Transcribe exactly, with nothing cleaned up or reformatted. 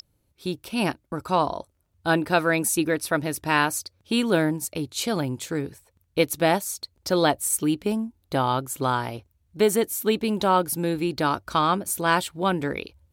He can't recall. Uncovering secrets from his past, he learns a chilling truth. It's best to let sleeping dogs lie. Visit sleeping dogs movie dot com slash Wondery